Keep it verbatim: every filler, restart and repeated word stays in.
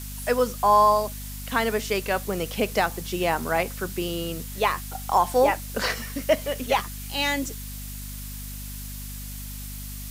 It was all kind of a shakeup when they kicked out the G M, right? For being yeah. awful. Yep. yeah. And